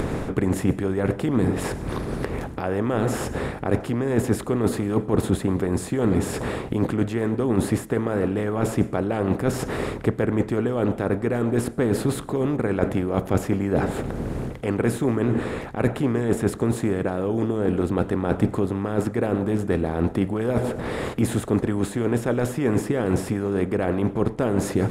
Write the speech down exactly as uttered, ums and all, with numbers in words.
el principio de Arquímedes. Además, Arquímedes es conocido por sus invenciones, incluyendo un sistema de levas y palancas que permitió levantar grandes pesos con relativa facilidad. En resumen, Arquímedes es considerado uno de los matemáticos más grandes de la antigüedad, y sus contribuciones a la ciencia han sido de gran importancia,